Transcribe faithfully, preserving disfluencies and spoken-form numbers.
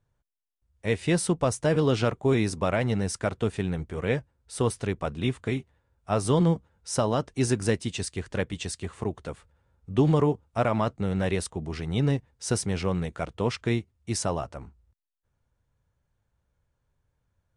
Эфесу поставила жаркое из баранины с картофельным пюре, с острой подливкой, Озону – салат из экзотических тропических фруктов, Думару – ароматную нарезку буженины со смеженной картошкой и салатом.